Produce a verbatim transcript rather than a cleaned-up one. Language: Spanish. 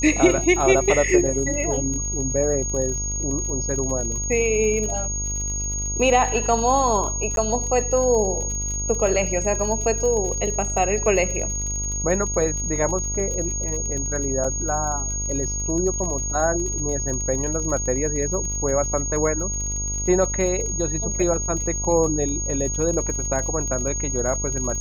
Ahora, ahora para tener un, un, un bebé, pues, un, un ser humano. Sí, no. Mira, ¿y cómo, y cómo fue tu, tu colegio? O sea, ¿cómo fue tu, el pasar el colegio? Bueno, pues digamos que en, en, en realidad la, el estudio como tal, mi desempeño en las materias y eso fue bastante bueno, sino que yo sí sufrí okay. bastante con el, el hecho de lo que te estaba comentando, de que yo era pues el más